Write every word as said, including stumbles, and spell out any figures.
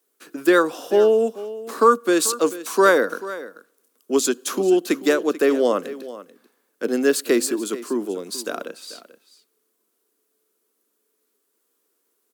Their whole purpose of prayer was a tool to get what they wanted. And in this case, it was approval and status.